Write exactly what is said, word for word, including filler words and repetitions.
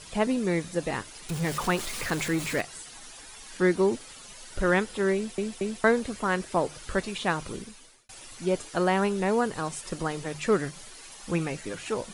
Tabby moves about in her quaint country dress, frugal, peremptory, prone to find fault pretty sharply, yet allowing no one else to blame her children, we may feel sure.